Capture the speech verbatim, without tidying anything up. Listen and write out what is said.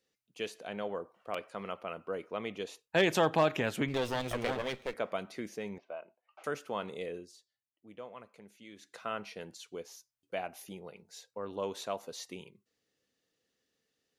just, I know we're probably coming up on a break. Let me just... Hey, it's our podcast. We can go as long as okay, we want. Let me pick up on two things then. First one is we don't want to confuse conscience with bad feelings or low self-esteem.